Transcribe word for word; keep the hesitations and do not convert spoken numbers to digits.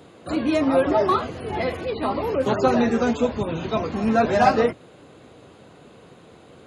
Diyemiyorum ama e, inşallah olur. Sosyal medyadan çok konuştuk ama ünlüler genelde